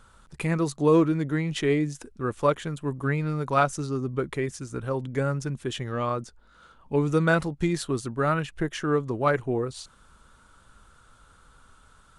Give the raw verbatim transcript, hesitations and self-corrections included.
The candles glowed in the green shades. The reflections were green in the glasses of the bookcases that held guns and fishing rods. Over the mantelpiece was the brownish picture of the white horse.